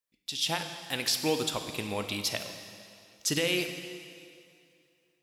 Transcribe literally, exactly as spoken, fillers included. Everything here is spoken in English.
to chat and explore the topic in more detail. Today,